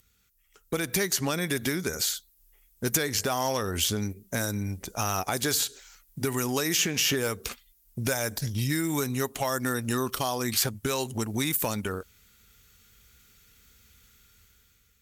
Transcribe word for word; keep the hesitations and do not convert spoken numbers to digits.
But it takes money to do this. It takes dollars. And, and uh, I just, the relationship that you and your partner and your colleagues have built with WeFunder